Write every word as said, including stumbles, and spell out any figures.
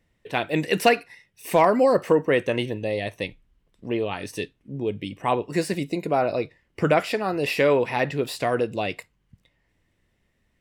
time. And it's like far more appropriate than even they, I think, realized it would be, probably. Because if you think about it, like, production on this show had to have started like